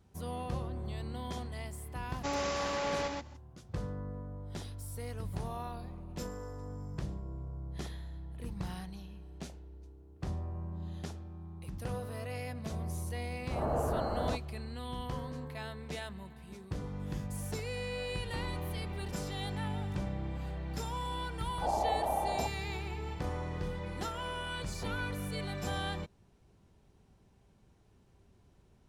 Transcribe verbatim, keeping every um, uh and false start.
Sogno e non è stato, se lo vuoi rimani e troveremo un senso a noi che non cambiamo più. Silenzi per cena, conoscersi, lasciarsi le mani.